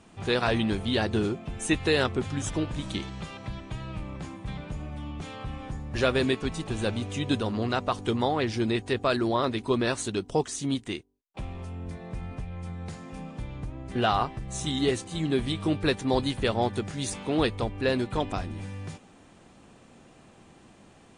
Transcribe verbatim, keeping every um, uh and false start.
Faire à une vie à deux, c'était un peu plus compliqué. J'avais mes petites habitudes dans mon appartement et je n'étais pas loin des commerces de proximité. Là, si est une vie complètement différente puisqu'on est en pleine campagne.